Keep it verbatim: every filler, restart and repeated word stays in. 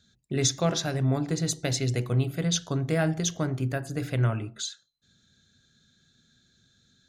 L'escorça de moltes espècies de coníferes conté altes quantitats de fenòlics.